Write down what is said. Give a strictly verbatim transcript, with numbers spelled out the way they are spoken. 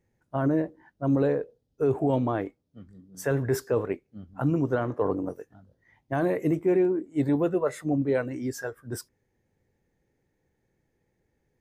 ആണ് നമ്മൾ who am I self discovery അന്ന് മുതലാണ് തുടങ്ങുന്നത്. ഞാൻ എനിക്കൊരു ഇരുപത് വർഷം മുമ്പെയാണ് ഈ സെൽഫ് ഡിസ്